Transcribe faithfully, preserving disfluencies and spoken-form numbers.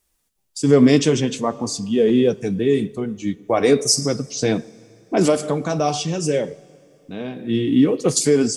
Possivelmente a gente vai conseguir aí atender em torno de quarenta por cento, cinquenta por cento, mas vai ficar um cadastro de reserva, né? E, e outras feiras